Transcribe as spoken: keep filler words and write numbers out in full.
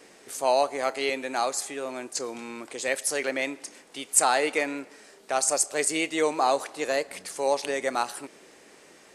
vorhergehenden Ausführungen zum Geschäftsreglement, die zeigen, dass das Präsidium auch direkt Vorschläge machen